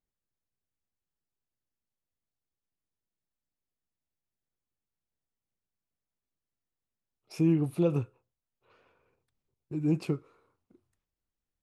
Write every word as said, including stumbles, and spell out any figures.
Sí, con plata. De hecho.